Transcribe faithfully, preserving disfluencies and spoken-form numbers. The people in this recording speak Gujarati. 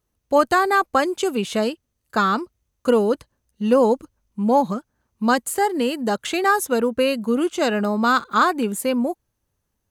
પોતાના પંચવિષય, કામ, ક્રોધ, લોભ, મોહ, મત્સરને દક્ષિણા સ્વરૂપે ગુરુચરણોમાં આ દિવસે મૂક.